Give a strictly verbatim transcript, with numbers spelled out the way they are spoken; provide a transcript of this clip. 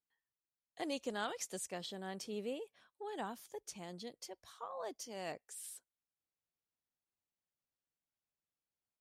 An economics discussion on T V went off the tangent to politics.